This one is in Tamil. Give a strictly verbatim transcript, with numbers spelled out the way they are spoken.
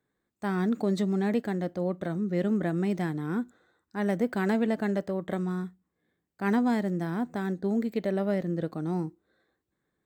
தான் கொஞ்சம் முன்னாடி கண்ட தோற்றம் வெறும் பிரமைதானா அல்லது கனவுல கண்ட தோற்றமா? கனவா இருந்தா தான் தூங்கிக்கிட்டல்லவா இருந்திருக்கணும்.